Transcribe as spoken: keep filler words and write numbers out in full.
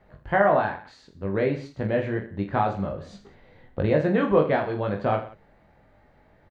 Parallax, The Race to Measure the Cosmos. But he has a new book out we want to talk